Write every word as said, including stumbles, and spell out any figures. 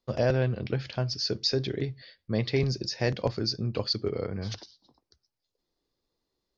National Airline and Lufthansa subsidiary, maintains its head office in Dossobuono.